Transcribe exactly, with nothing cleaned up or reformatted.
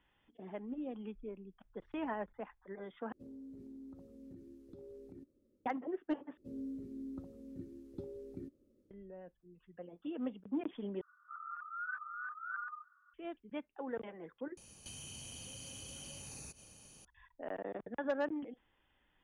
الأهمية اللي اللي تبدأ فيها ساحة الشهداء يعني بالنسبة في البلدية ما جبدناش الميل فيها ذات أولوية من الكل آه نظرا